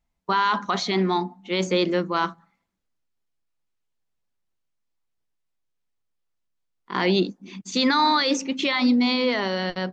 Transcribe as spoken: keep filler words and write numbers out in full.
Voir prochainement. Je vais essayer de le voir. Ah oui. Sinon, est-ce que tu as aimé euh,